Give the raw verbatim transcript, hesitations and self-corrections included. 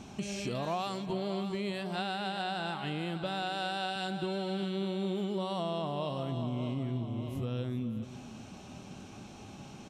يشرب بها عباد الله يفجر